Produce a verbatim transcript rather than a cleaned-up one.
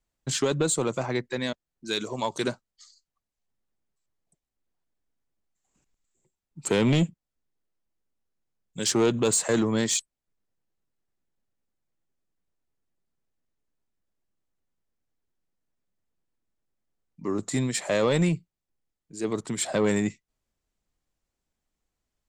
مشويات بس ولا في حاجات تانية زي اللحوم او كده؟ فاهمني؟ مشويات بس، حلو ماشي. بروتين مش حيواني؟ ازاي بروتين مش حيواني دي؟